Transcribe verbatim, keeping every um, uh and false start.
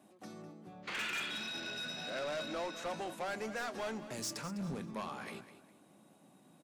They'll have no trouble finding that one. As time went by,